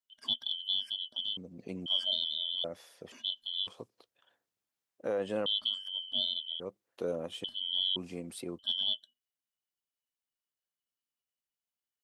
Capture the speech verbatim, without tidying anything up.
من إن في وسط جنرال جي ام سي